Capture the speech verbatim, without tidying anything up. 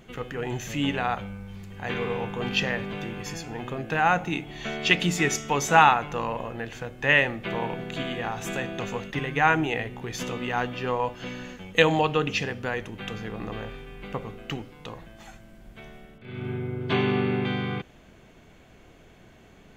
proprio in fila ai loro concerti, che si sono incontrati. C'è chi si è sposato nel frattempo, chi ha stretto forti legami, e questo viaggio è un modo di celebrare tutto, secondo me, proprio tutto.